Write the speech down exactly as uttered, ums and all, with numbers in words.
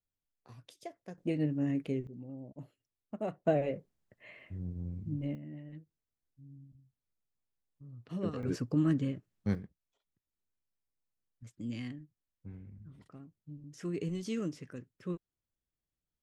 飽きちゃったっていうのでもないけれども、はい。うん。ねえ。うん、パワーがそこまではい。ですね。うん。なんか、うん、そういう エヌジーオー の世界、興